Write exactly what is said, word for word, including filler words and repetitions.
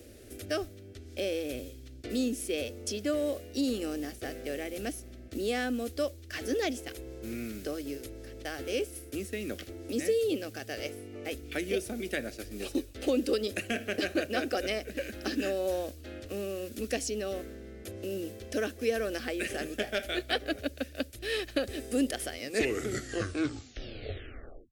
と、えー、民生児童委員をなさっておられます宮本和成さんという方です。民生委員の方ですね。民生委員の方です。はい、俳優さんみたいな写真です。本当になんかね、あのーうん、昔の、うん、トラック野郎の俳優さんみたい文太さんやね。そうです